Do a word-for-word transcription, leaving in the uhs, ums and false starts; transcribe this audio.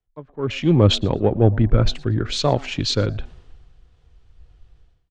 "Of course you must know what will be best for yourself," she said.